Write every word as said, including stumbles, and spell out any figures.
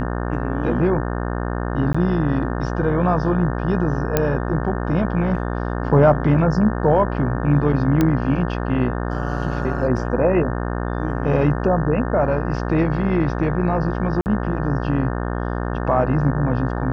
uhum. entendeu? Ele estreou nas Olimpíadas é, tem pouco tempo, né? Foi apenas em Tóquio, em dois mil e vinte, que, que fez a estreia. É, e também, cara, esteve, esteve nas últimas Olimpíadas de, de Paris, né? Como a gente comentou.